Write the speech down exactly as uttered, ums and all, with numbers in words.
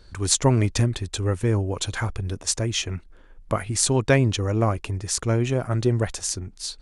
was strongly tempted to reveal what had happened at the station, but he saw danger alike in disclosure and in reticence.